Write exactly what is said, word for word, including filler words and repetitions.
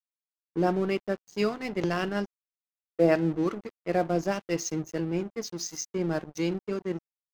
La monetazione dell'Anhalt Bernburg era basata essenzialmente sul sistema argenteo del